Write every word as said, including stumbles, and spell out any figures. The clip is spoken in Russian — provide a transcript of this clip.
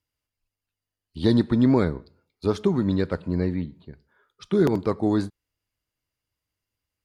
Я не понимаю, за что вы меня так ненавидите? Что я вам такого сделал?